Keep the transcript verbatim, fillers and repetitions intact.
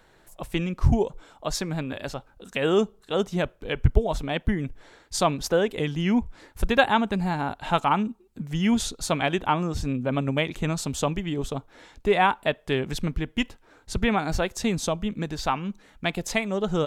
at finde en kur og simpelthen altså redde, redde de her beboere, som er i byen, som stadig er i live. For det der er med den her Harran-virus, som er lidt anderledes end hvad man normalt kender som zombie-viruser, det er, at øh, hvis man bliver bidt, så bliver man altså ikke til en zombie med det samme. Man kan tage noget, der hedder